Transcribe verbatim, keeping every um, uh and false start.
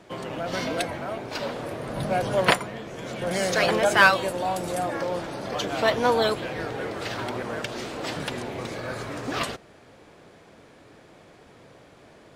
Straighten this out. Put your foot in the loop.